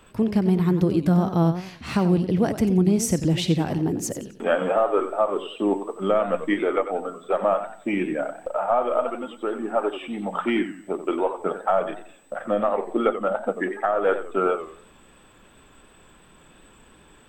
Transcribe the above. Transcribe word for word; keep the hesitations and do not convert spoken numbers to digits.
يكون كمان عنده إضاءة حول الوقت المناسب لشراء المنزل. يعني هذا هذا السوق لا مثيل له من زمان كثير، يعني هذا أنا بالنسبة لي هذا الشيء مخيف بالوقت الحالي. إحنا نعرف كلنا إحنا في حالة